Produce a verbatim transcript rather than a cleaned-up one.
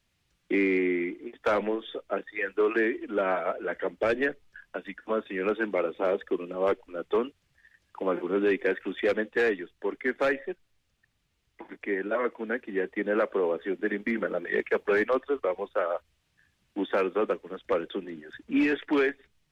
Eh, estamos haciéndole la, la campaña, así como a señoras embarazadas con una vacunatón, como algunas dedicadas exclusivamente a ellos. ¿Por qué Pfizer? Porque es la vacuna que ya tiene la aprobación del INVIMA. A la medida que aprueben otras, vamos a usar otras vacunas para estos niños. Y después